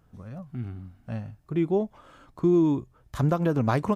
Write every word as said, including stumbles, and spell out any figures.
거예요. 음. 네. 그리고 그 담당자들 마이크론